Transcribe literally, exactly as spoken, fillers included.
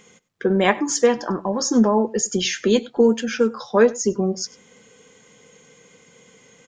Bemerkenswert am Außenbau ist die spätgotische Kreuzigungsgitterstruktur.